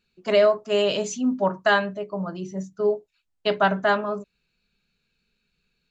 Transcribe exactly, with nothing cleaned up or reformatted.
creo que es importante, como dices tú, que partamos